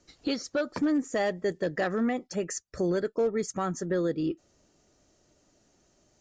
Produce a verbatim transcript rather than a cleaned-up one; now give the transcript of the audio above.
His spokesman said that the government takes political responsibility